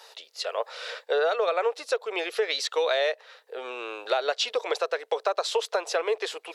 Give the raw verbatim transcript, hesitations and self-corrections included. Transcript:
notizia, no? Eh, allora, la notizia a cui mi riferisco è, um, la, la cito come è stata riportata sostanzialmente su tutti